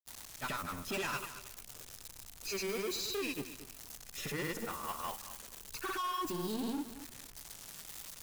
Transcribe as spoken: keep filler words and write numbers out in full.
涨价，持续，迟早，超级。